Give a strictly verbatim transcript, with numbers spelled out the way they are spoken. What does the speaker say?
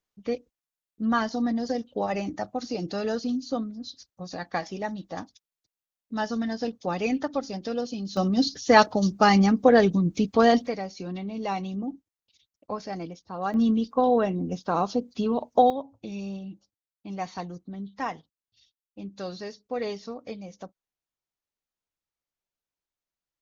de más o menos el cuarenta por ciento de los insomnios, o sea, casi la mitad, más o menos el cuarenta por ciento de los insomnios se acompañan por algún tipo de alteración en el ánimo, o sea, en el estado anímico o en el estado afectivo o eh, en la salud mental. Entonces, por eso en esta